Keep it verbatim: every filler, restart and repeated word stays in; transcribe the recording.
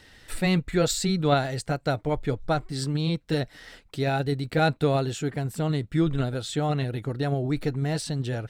Fan più assidua è stata proprio Patti Smith, che ha dedicato alle sue canzoni più di una versione. Ricordiamo Wicked Messenger,